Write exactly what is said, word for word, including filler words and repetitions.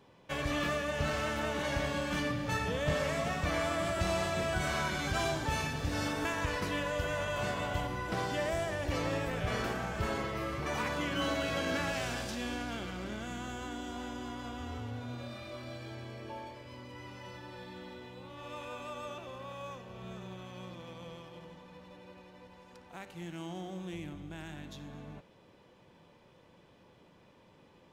I can only imagine.